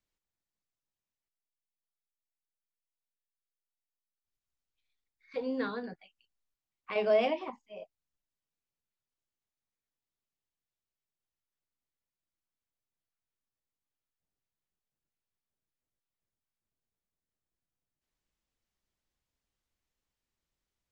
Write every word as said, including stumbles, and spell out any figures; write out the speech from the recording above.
No, no te... Algo debes hacer.